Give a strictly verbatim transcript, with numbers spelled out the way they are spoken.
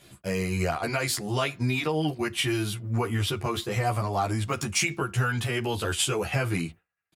a a nice light needle, which is what you're supposed to have in a lot of these. But the cheaper turntables are so heavy